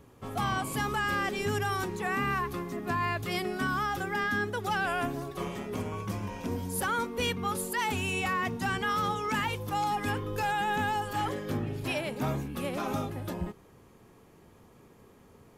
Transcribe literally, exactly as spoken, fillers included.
For somebody who don't try, I've been all around the world. Some people say I done all right for a girl. Oh, yeah, yeah.